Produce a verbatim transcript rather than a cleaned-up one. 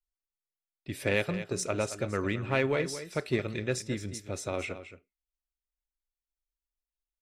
Die Fähren des Alaska Marine Highways verkehren in der Stevens Passage.